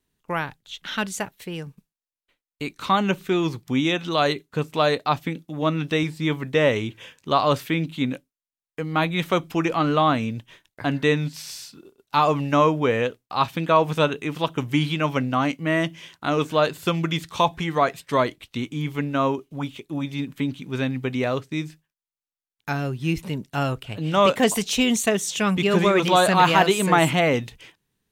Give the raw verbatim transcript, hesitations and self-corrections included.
scratch. How does that feel? It kind of feels weird, like, because, like, I think one of the days the other day, like, I was thinking, imagine if I put it online and then out of nowhere, I think I was at, it was like a vision of a nightmare, and it was like somebody's copyright striked it, even though we we didn't think it was anybody else's. Oh, you think? Oh, okay. No, because the tune's so strong, you're worried it's like somebody I had else's. It in my head.